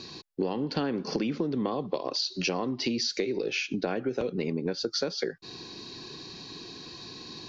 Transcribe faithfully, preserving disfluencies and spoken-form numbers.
Longtime Cleveland mob boss John T. Scalish died without naming a successor.